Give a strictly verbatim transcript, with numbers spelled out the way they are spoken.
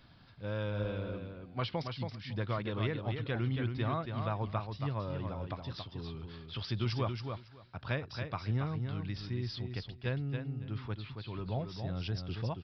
Euh, moi je pense, moi, je, pense que je suis d'accord avec Gabriel. En tout cas, le milieu de terrain, il va repartir, euh, il va repartir sur, euh, sur ces deux joueurs. Après, c'est pas rien de laisser son capitaine deux fois de suite sur le banc. C'est un geste fort.